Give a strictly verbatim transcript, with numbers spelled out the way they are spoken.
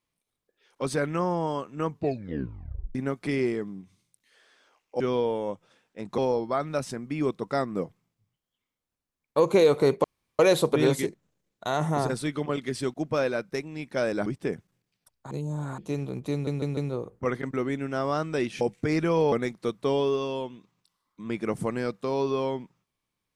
O sea, no, no pongo, sino que mm, yo en co- bandas en vivo tocando. Ok, ok, por, por eso, pero Soy yo el sí. que, o sea, Ajá. soy como el que se ocupa de la técnica de las, ¿viste? Ah, ya, entiendo, entiendo, entiendo, entiendo. Por ejemplo, viene una banda y yo opero, conecto todo, microfoneo todo,